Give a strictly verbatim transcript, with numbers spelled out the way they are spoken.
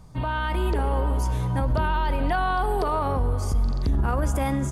Nobody knows, nobody knows. I was dancing.